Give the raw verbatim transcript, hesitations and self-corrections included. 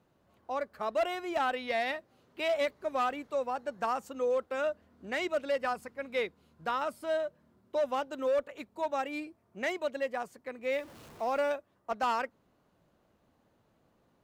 और खबर यह भी आ रही है कि एक वारी तो वध दस नोट नहीं बदले जा सकणगे, दस तो वध नोट इक्को वारी नहीं बदले जा सकणगे। और आधार